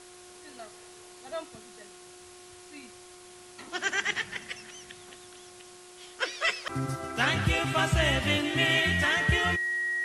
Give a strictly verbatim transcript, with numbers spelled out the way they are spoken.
See now, Madam President, see. Thank you for saving me. Thank you.